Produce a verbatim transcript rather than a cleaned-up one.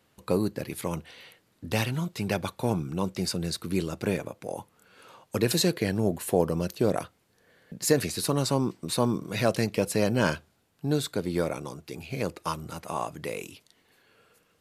åka ut därifrån. Där är någonting där bakom, någonting som den skulle vilja pröva på. Och det försöker jag nog få dem att göra. Sen finns det sådana som, som helt enkelt säger nej, nu ska vi göra någonting helt annat av dig.